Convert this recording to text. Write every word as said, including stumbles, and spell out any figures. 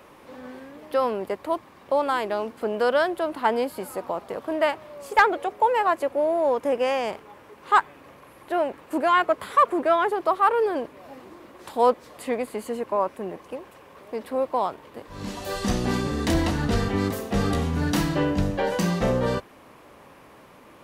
음. 좀 이제 토토나 이런 분들은 좀 다닐 수 있을 것 같아요. 근데 시장도 조그매가지고 되게 하, 좀 구경할 거 다 구경하셔도 하루는 더 즐길 수 있으실 것 같은 느낌? 되게 좋을 것 같아.